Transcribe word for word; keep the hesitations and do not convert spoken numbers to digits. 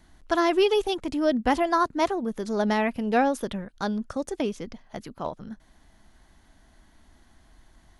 But I really think that you had better not meddle with little American girls that are uncultivated, as you call them.